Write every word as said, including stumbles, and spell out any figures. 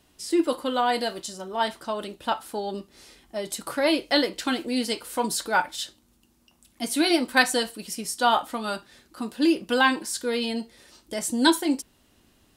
Super Collider, which is a live coding platform uh, to create electronic music from scratch. It's really impressive because you start from a complete blank screen. There's nothing to